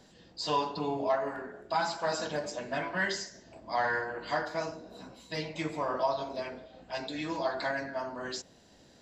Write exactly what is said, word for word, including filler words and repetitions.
So to our past presidents and members, our heartfelt thank you for all of them, and to you, our current members,